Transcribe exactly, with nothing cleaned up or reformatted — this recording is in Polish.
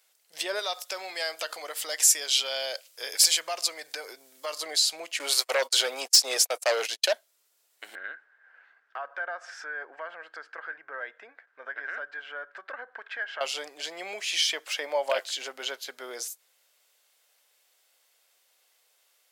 wiele lat temu miałem taką refleksję, że w sensie bardzo mnie, bardzo mnie smucił zwrot, że nic nie jest na całe życie. Mhm. A teraz y, uważam, że to jest trochę liberating, na takiej mhm. zasadzie, że to trochę pociesza, że, że nie musisz się przejmować, tak. żeby rzeczy były z...